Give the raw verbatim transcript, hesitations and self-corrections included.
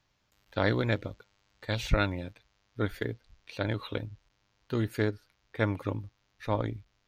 Dau wynebog, cell-raniad, ruffydd, Llanuwchllyn, dwyffyrdd, cefngrwm, rhoi